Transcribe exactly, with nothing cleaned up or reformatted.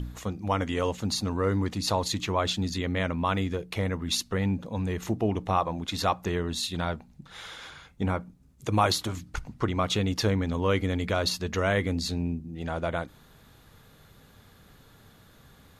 one of the elephants in the room with this whole situation is the amount of money that Canterbury spend on their football department, which is up there as, you know, you know, the most of pretty much any team in the league. And then he goes to the Dragons and, you know, they don't